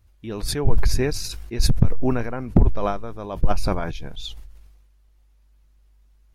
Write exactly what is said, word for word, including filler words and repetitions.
I el seu accés és per una gran portalada de la plaça Bages.